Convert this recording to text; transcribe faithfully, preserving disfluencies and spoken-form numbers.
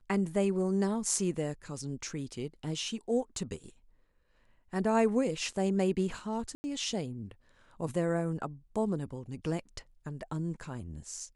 and they will now see their cousin treated as she ought to be, and I wish they may be heartily ashamed of their own abominable neglect and unkindness.